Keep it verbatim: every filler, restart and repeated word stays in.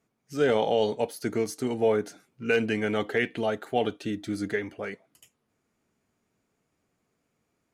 They are all obstacles to avoid, lending an arcade-like quality to the gameplay.